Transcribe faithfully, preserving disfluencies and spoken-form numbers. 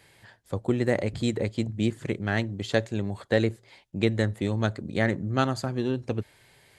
فكل ده اكيد اكيد بيفرق معاك بشكل مختلف جدا في يومك. يعني بمعنى صح بتقول انت